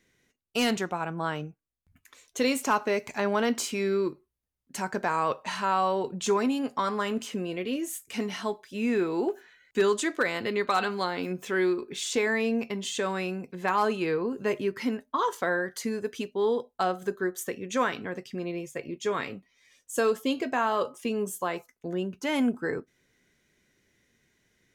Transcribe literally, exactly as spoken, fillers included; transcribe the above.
and your bottom line. Today's topic, I wanted to talk about how joining online communities can help you build your brand and your bottom line through sharing and showing value that you can offer to the people of the groups that you join or the communities that you join. So think about things like LinkedIn group.